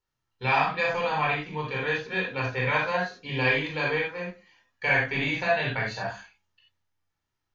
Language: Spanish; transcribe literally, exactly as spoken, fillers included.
La amplia zona marítimo-terrestre, las terrazas y la isla verde caracterizan el paisaje.